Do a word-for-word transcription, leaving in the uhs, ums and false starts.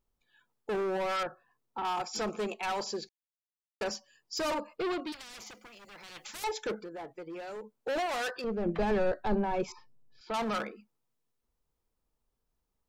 or uh, something else is just. So it would be nice if we either had a transcript of that video or, even better, a nice summary.